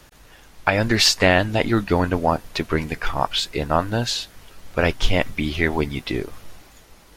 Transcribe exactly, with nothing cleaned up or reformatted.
I understand that you're going to want to bring the cops in on this, but I can't be here when you do.